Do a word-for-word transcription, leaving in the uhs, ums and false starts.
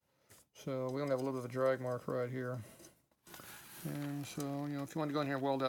So we only have a little bit of a drag mark right here. And so, you know, if you want to go in here and weld